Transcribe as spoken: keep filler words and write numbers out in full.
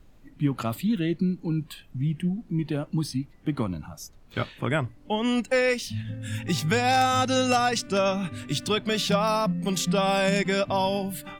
Biografie reden und wie du mit der Musik begonnen hast. Ja, voll gern. Und ich, ich werde leichter, ich drück mich ab und steige auf.